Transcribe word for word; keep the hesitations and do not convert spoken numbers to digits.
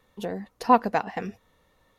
Talk about him.